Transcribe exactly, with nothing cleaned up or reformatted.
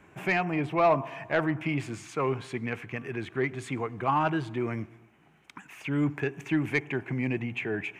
family as well, and every piece is so significant. It is great to see what God is doing through, through Victor Community Church